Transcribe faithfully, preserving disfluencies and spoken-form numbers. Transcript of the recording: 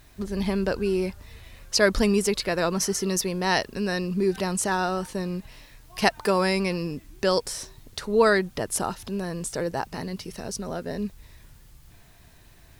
wasn't him, but we started playing music together almost as soon as we met, and then moved down south and kept going and built toward Dead Soft, and then started that band in two thousand eleven.